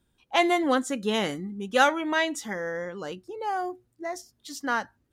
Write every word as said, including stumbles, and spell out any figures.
And then once again, Miguel reminds her, like, you know, let's just not